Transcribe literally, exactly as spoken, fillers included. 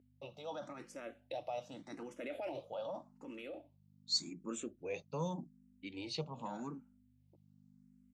contigo voy a aprovechar para decirte, ¿te gustaría jugar un juego conmigo? Sí, por supuesto. Inicia, por favor.